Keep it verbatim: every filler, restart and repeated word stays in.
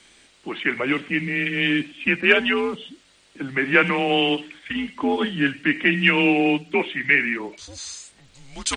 Pues si el mayor tiene siete años, el mediano cinco y el pequeño dos y medio. Uf, mucho